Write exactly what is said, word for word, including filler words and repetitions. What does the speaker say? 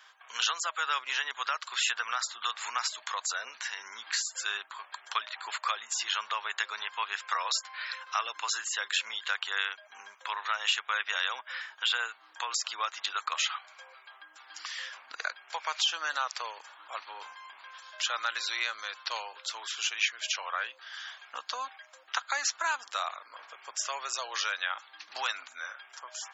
Rząd zapowiada obniżenie podatków z siedemnastu do dwunastu procent. Nikt z polityków koalicji rządowej tego nie powie wprost, ale opozycja grzmi i takie porównania się pojawiają, że Polski Ład idzie do kosza. Jak popatrzymy na to, albo przeanalizujemy to, co usłyszeliśmy wczoraj, no to taka jest prawda. No, te podstawowe założenia błędne, to